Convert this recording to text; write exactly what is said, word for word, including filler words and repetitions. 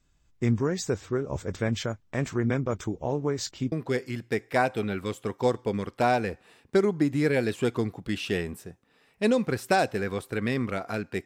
Embrace the thrill of adventure and remember to always keep dunque il peccato nel vostro corpo mortale per ubbidire alle sue concupiscenze, e non prestate le vostre membra al peccato